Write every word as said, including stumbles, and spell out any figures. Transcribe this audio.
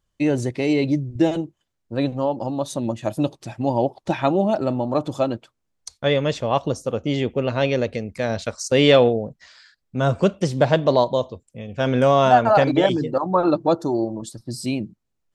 ذكيه جدا، لدرجه ان هم هم اصلا مش عارفين يقتحموها، واقتحموها لما مراته خانته. ايوه ماشي، هو عقل استراتيجي وكل حاجه، لكن كشخصيه وما كنتش بحب لقطاته، يعني فاهم اللي لا هو لا كان بيجي جامد، كده. ده هم اللي اخواته مستفزين.